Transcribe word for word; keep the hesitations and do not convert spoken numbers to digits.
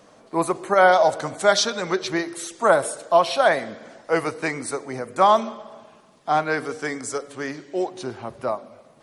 There was a prayer of confession in which we expressed our shame over things that we have done and over things that we ought to have done.